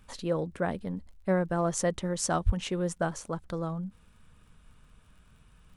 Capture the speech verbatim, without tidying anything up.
"The old dragon," Arabella said to herself when she was thus left alone.